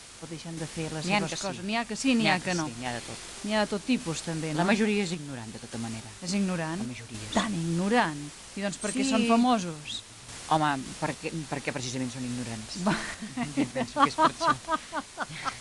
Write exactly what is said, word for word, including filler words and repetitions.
o deixen de fer les seves coses. N'hi ha que sí, n'hi ha que no. N'hi ha de tot. N'hi ha de tot tipus, també, no? La majoria és ignorant, de tota manera. És ignorant? La majoria és. Tan ignorant? I doncs per què són famosos? Home, perquè precisament són ignorants. Jo penso que és per això.